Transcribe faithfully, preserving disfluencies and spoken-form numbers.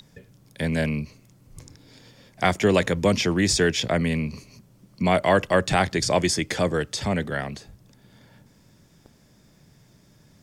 And then after like a bunch of research, I mean, my our, our tactics obviously cover a ton of ground.